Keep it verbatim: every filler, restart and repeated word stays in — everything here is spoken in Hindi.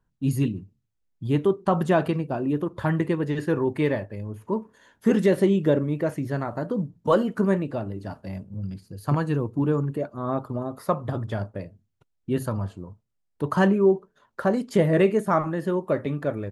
इजीली। ये तो तब जाके निकालिए, तो ठंड के वजह से रोके रहते हैं उसको। फिर जैसे ही गर्मी का सीजन आता है तो बल्क में निकाले जाते हैं ऊन इससे, समझ रहे हो, पूरे उनके आंख वाँख सब ढक जाते हैं, ये समझ लो। तो खाली वो, खाली चेहरे के सामने से वो कटिंग कर लेते